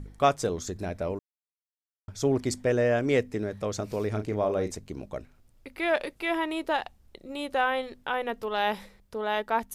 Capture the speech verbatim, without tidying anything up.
katsellut sit näitä sulkispelejä ja miettinyt, että olisihan tuolla ihan kiva olla itsekin mukana. Ky- kyllähän niitä, niitä aina, aina tulee, tulee katsoa.